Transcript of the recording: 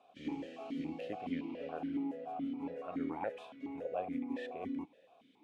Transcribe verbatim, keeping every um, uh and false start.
Keeping it uh, under wraps, not letting it escape.